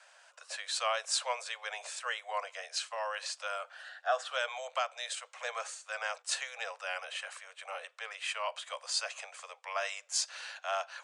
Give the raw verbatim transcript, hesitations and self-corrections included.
the two sides. Swansea winning three one against Forest. Uh, elsewhere, more bad news for Plymouth. They're now two nil down at Sheffield United. Billy Sharp's got the second for the Blades. Uh,